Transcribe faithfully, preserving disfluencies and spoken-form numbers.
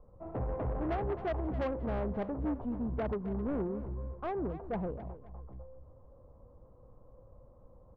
For ninety-seven point nine W G B W News, I'm Lisa Hale.